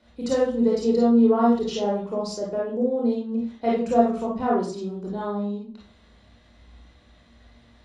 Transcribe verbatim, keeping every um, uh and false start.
He told me that he had only arrived at Charing Cross that very morning, having travelled from Paris during the night.